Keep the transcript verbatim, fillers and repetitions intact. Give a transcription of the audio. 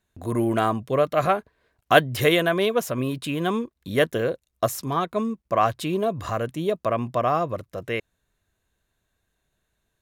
गुरूणां पुरतः अध्ययनमेव समीचीनं यत् अस्माकं प्राचीनभारतीयपरम्परा वर्तते